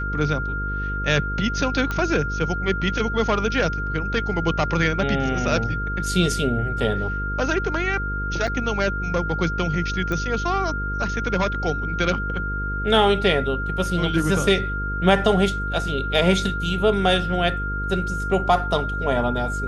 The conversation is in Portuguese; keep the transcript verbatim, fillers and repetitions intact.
por exemplo. É, pizza eu não tenho o que fazer. Se eu vou comer pizza, eu vou comer fora da dieta. Porque não tem como eu botar proteína na hum, pizza, sabe? Sim, sim, entendo. Mas aí também é, já que não é uma, uma coisa tão restrita assim, eu só aceito a derrota e como, entendeu? Não, entendo. Tipo assim, não, não precisa ser... Não é tão... Rest... Assim, é restritiva, mas não é... Você não precisa se preocupar tanto com ela, né? Assim.